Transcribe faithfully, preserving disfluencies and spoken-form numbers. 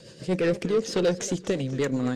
que el script solo existe en invierno.